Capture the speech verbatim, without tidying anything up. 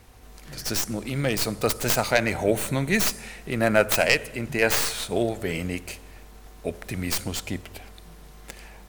dass das nur immer ist und dass das auch eine Hoffnung ist in einer Zeit, in der es so wenig Optimismus gibt.